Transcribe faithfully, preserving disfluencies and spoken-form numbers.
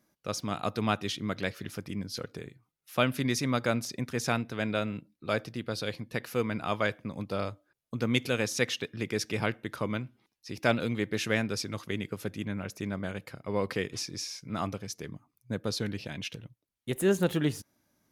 dass man automatisch immer gleich viel verdienen sollte. Vor allem finde ich es immer ganz interessant, wenn dann Leute, die bei solchen Tech-Firmen arbeiten und ein und ein mittleres sechsstelliges Gehalt bekommen, sich dann irgendwie beschweren, dass sie noch weniger verdienen als die in Amerika. Aber okay, es ist ein anderes Thema, eine persönliche Einstellung. Jetzt ist es natürlich